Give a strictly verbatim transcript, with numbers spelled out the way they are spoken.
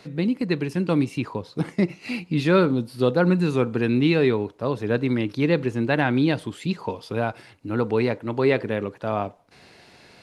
vení que te presento a mis hijos. Y yo totalmente sorprendido, digo, Gustavo Cerati me quiere presentar a mí, a sus hijos. O sea, no lo podía, no podía creer lo que estaba